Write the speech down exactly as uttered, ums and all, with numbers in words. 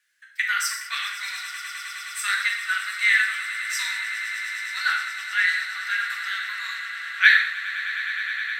Pinasok pa ako sa gitna ng giyera. So, wala. Patay, patay, patay ako doon. Ayun.